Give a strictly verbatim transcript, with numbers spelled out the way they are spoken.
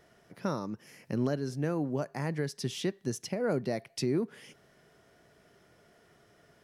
com and let us know what address to ship this tarot deck to.